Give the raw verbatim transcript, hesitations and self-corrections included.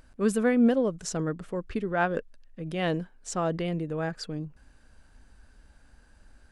It was the very middle of the summer before Peter Rabbit again saw Dandy the Waxwing.